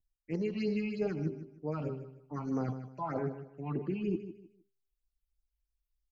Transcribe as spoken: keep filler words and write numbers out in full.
Any revision work on my part would be